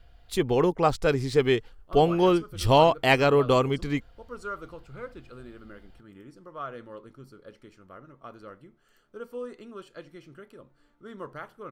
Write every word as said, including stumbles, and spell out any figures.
সবচেয়ে বড় ক্লাস্টার হিসেবে পঙ্গল ঝ এগারো ডরমিটরি